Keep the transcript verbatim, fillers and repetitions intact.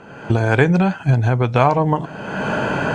willen herinneren en hebben daarom een